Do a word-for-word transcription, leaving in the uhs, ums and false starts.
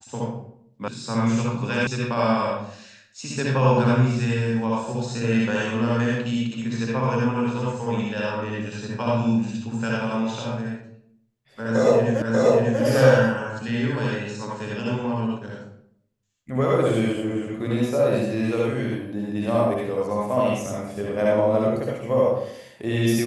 Bon, bah, ça me choquerait, c'est pas si c'est pas organisé ou à forcer, ben, il y en a même qui qui que c'est pas vraiment leurs enfants, ils les ramènent, je sais pas d'où, juste pour faire la manche avec. Ben, c'est dev ben, c'est devenu un un fléau et ça me fait vraiment mal au cœur. Ouais, ouais, je, je- je connais ça et j'ai déjà vu des, des gens avec leurs enfants et ça me fait vraiment mal au cœur, tu vois. Et c'est